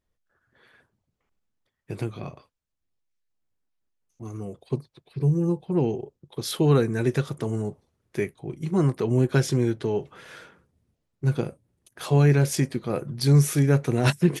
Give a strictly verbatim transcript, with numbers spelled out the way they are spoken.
いや、なんか、あの、こ、子供の頃、こう将来なりたかったものって、こう、今になって思い返してみると、なんか、可愛らしいというか、純粋だったな、